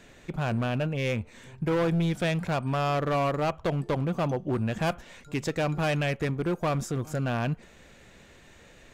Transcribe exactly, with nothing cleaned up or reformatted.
ที่ผ่านมานั่นเองโดยมีแฟนคลับมารอรับตรงๆด้วยความอบอุ่นนะครับกิจกรรมภายในเต็มไปด้วยความสนุกสนาน